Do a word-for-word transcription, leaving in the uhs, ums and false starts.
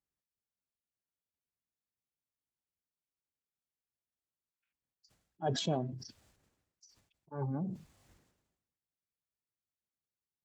अच्छा। हाँ हाँ।